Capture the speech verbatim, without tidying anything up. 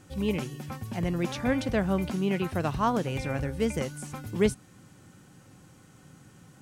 community and then return to their home community for the holidays or other visits risk